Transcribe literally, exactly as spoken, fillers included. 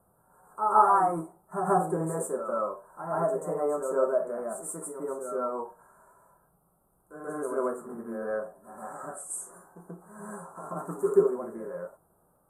I have to miss it, though. I had a ten a.m. show that day, a six p.m. show. There's no way for me to be there. I really want to be there.